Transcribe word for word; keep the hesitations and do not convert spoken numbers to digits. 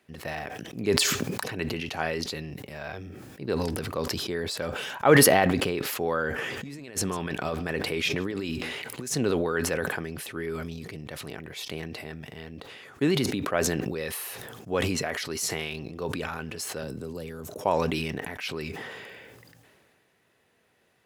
that gets kind of digitized and um, maybe a little difficult to hear. So I would just advocate for using it as a moment of meditation to really listen to the words that are coming through. I mean, you can definitely understand him and really just be present with what he's actually saying and go beyond just the, the layer of quality and actually